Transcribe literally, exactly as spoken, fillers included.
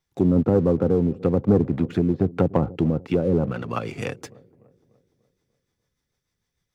kunnan taivalta reunustavat merkitykselliset tapahtumat ja elämänvaiheet.